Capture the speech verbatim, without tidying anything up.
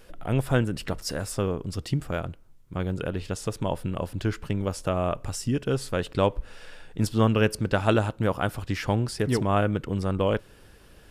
angefallen sind, ich glaube zuerst so unsere Teamfeiern. Mal ganz ehrlich, lass das mal auf den, auf den Tisch bringen, was da passiert ist, weil ich glaube, insbesondere jetzt mit der Halle hatten wir auch einfach die Chance, jetzt jo. mal mit unseren Leuten